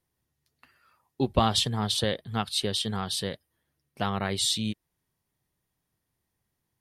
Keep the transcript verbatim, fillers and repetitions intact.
Upa si hna seh, ngakchia si hna seh, tlangrai si.